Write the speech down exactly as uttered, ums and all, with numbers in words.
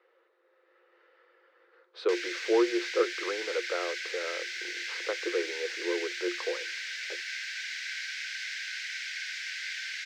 So before you start dreaming about uh, speculating, if you will, with Bitcoin,